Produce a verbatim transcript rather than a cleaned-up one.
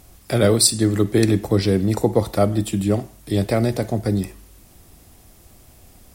Elle a aussi développé les projets Microportable étudiant et Internet accompagné.